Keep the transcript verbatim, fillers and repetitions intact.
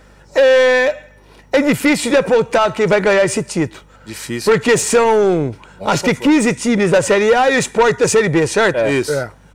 É, é difícil de apontar quem vai ganhar esse título. Difícil. Porque são, Bom, acho que quinze times da Série A e o Sport da Série B, certo? É. Isso. É.